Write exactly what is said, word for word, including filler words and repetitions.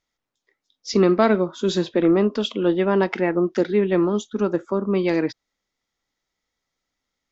Sin embargo, sus experimentos lo llevan a crear un terrible monstruo deforme y agresivo.